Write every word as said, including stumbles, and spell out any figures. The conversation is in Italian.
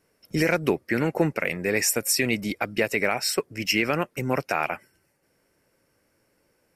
Il raddoppio non comprende le stazioni di Abbiategrasso, Vigevano e Mortara.